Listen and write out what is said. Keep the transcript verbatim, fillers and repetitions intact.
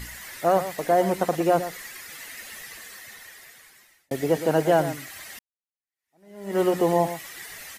Oh, pagkain mo sa kabigas. May bigas ka na dyan. Ano yung niluluto mo?